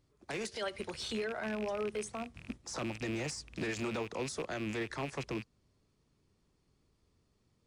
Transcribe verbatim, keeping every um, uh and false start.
I used to feel like people here are in war with Islam? Some of them, yes. There is no doubt also. I'm very comfortable